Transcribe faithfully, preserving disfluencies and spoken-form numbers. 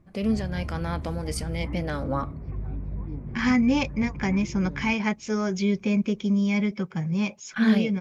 ってるんじゃないかなと思うんですよね、ペナンは。ああね、なんかね、その開発を重点的にやるとかね、そうはい。いうの